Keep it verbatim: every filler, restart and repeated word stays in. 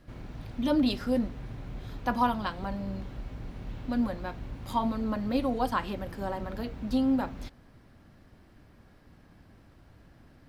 เริ่มดีขึ้นแต่พอหลังๆมันมันเหมือนแบบพอมันมันไม่รู้ว่าสาเหตุมันคืออะไรมันก็ยิ่งแบบ